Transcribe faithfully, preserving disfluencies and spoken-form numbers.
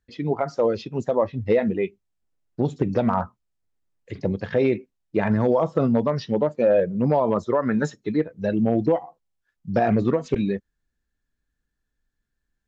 ألفين وخمسة وعشرين وسبعة وعشرين هيعمل ايه في وسط الجامعه؟ انت متخيل؟ يعني هو اصلا الموضوع مش موضوع في ان هو مزروع من الناس الكبيره، ده الموضوع بقى مزروع في ال-